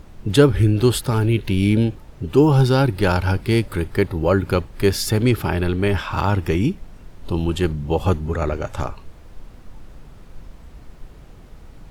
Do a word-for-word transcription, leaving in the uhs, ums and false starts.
जब हिंदुस्तानी टीम दो हज़ार ग्यारह के क्रिकेट वर्ल्ड कप के सेमीफाइनल में हार गई तो मुझे बहुत बुरा लगा था।